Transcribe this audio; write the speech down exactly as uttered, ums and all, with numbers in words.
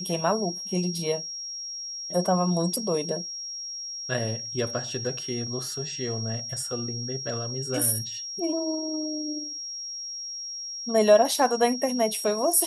Fiquei maluca aquele dia. Eu tava muito doida. É, e a partir daquilo surgiu, né, essa linda e bela E, amizade. sim, o melhor achado da internet foi você.